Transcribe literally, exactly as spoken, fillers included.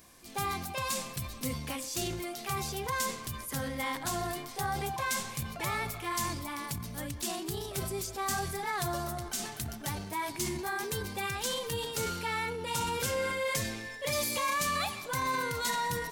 だって昔々は空を飛べた。だからお池に映した青空を綿雲みたいに浮かんでる。